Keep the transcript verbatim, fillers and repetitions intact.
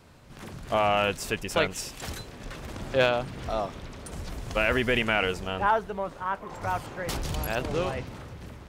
Uh, it's fifty cents. Like, yeah. Oh. But everybody matters, man. That was the most awkward crouch trade in my whole life.